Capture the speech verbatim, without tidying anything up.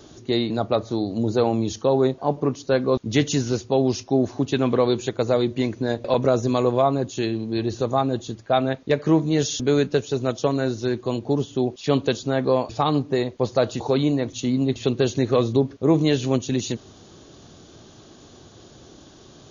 na placu Muzeum i Szkoły. Oprócz tego dzieci z zespołu szkół w Hucie Dąbrowy przekazały piękne obrazy malowane, czy rysowane, czy tkane, jak również były te przeznaczone z konkursu świątecznego fanty w postaci choinek, czy innych świątecznych ozdób. Również włączyli się